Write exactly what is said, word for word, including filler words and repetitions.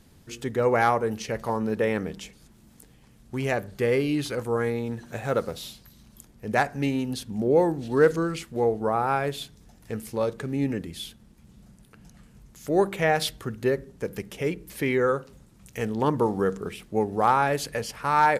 to go out and check on the damage. We have days of rain ahead of us, and that means more rivers will rise and flood communities. Forecasts predict that the Cape Fear and Lumber rivers will rise as high